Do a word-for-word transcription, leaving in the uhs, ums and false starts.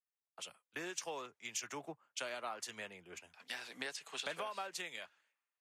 Altså, ledetråd i en sudoku, så er der altid mere end en løsning. Jeg er mere til kryds og tværs. Men hvorom alting er,